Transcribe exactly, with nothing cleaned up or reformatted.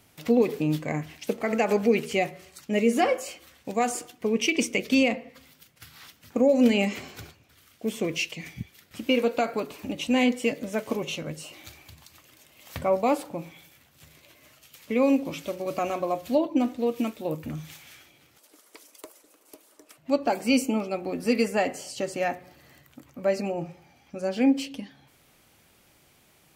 плотненько, чтобы когда вы будете нарезать, у вас получились такие ровные кусочки. Теперь вот так вот начинаете закручивать колбаску, пленку, чтобы вот она была плотно, плотно, плотно. Вот так. Здесь нужно будет завязать. Сейчас я возьму зажимчики.